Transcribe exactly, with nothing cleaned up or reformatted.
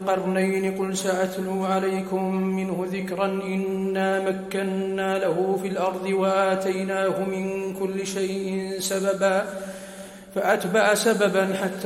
القرنين قل سأتلو عليكم منه ذكرا إنا مكنا له في الأرض وآتيناه من كل شيء سببا فأتبع سببا حتى